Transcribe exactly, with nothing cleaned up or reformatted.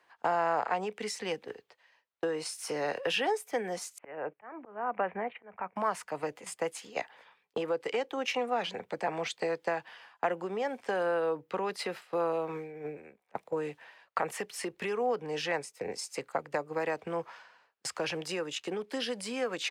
они преследуют. То есть женственность там была обозначена как маска в этой статье. И вот это очень важно, потому что это аргумент против такой концепции природной женственности, когда говорят, ну, скажем, девочки, ну ты же девочка,